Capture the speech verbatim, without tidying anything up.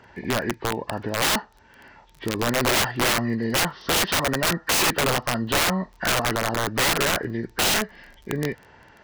yaitu adalah jawabannya adalah yang ini ya. V sama dengan T itu adalah panjang, L adalah lebar ya, ini T, ini